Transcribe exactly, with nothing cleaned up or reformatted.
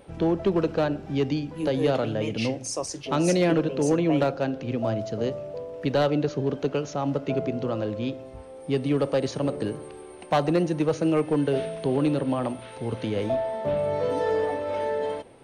തോറ്റുകൊടുക്കാൻ യതി തയ്യാറല്ലായിരുന്നു. അങ്ങനെയാണ് ഒരു തോണി ഉണ്ടാക്കാൻ തീരുമാനിച്ചത്. പിതാവിൻ്റെ സുഹൃത്തുക്കൾ സാമ്പത്തിക പിന്തുണ നൽകി. യതിയുടെ പരിശ്രമത്തിൽ പതിനഞ്ച് ദിവസങ്ങൾ കൊണ്ട് തോണി നിർമ്മാണം പൂർത്തിയായി.